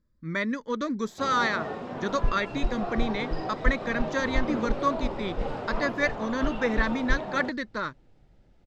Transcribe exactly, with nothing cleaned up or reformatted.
ਮੈਨੂੰ ਉਦੋਂ ਗੁੱਸਾ ਆਇਆ ਜਦੋਂ ਆਈ ਟੀ ਕੰਪਨੀ ਨੇ ਆਪਣੇ ਕਰਮਚਾਰੀਆਂ ਦੀ ਵਰਤੋਂ ਕੀਤੀ ਅਤੇ ਫਿਰ ਉਨ੍ਹਾਂ ਨੂੰ ਬੇਰਹਿਮੀ ਨਾਲ ਕੱਢ ਦਿੱਤਾ।